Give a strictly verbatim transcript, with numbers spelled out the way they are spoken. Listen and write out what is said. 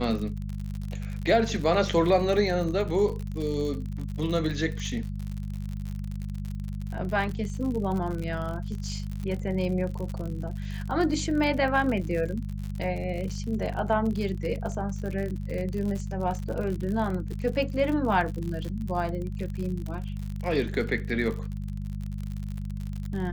lazım. Gerçi bana sorulanların yanında bu e, bulunabilecek bir şey. Ben kesin bulamam ya. Hiç yeteneğim yok o konuda. Ama düşünmeye devam ediyorum. Ee, şimdi adam girdi, asansöre e, düğmesine bastı, öldüğünü anladı. Köpekleri mi var bunların? Bu ailenin köpeği mi var? Hayır, köpekleri yok. Ha.